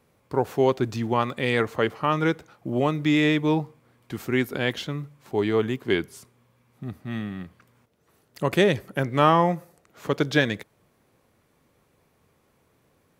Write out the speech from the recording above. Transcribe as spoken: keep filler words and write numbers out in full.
Profoto D one Air five hundred won't be able to freeze action for your liquids. Mm-hmm. Okay, and now photogenic.